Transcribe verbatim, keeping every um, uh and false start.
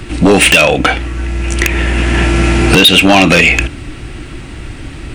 Wolf Dog. This is one of the